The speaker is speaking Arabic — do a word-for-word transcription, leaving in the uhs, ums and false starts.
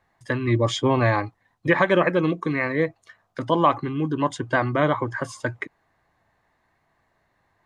مستني برشلونة يعني. دي حاجة الوحيدة اللي ممكن يعني ايه تطلعك من مود الماتش بتاع امبارح وتحسسك